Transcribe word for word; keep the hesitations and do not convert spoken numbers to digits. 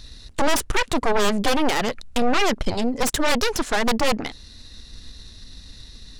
The most practical way of getting at it, in my opinion, is to identify the dead man.